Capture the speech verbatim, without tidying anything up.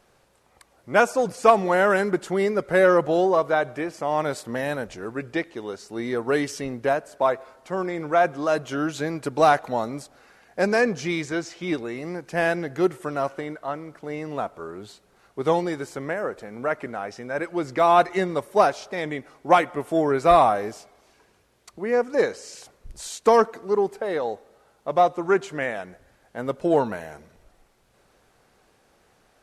Nestled somewhere in between the parable of that dishonest manager ridiculously erasing debts by turning red ledgers into black ones, and then Jesus healing ten good-for-nothing unclean lepers, with only the Samaritan recognizing that it was God in the flesh standing right before his eyes, we have this stark little tale about the rich man and the poor man.